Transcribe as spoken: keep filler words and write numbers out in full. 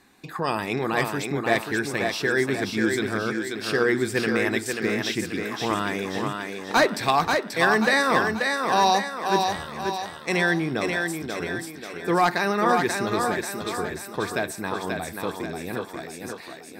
Crying when crying, I first moved back here, saying Sherry was abusing her. Sherry was in a manic spin. She'd be crying. I'd talk Aaron down. And Aaron, you know that. The Rock Island Argus knows that's the truth. Of course, that's now owned by Filthy Lee Enterprises.